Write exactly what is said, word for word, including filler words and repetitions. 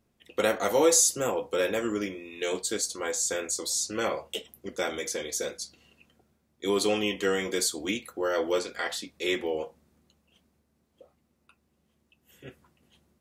But I've, I've always smelled, but I never really noticed my sense of smell, if that makes any sense. It was only during this week where I wasn't actually able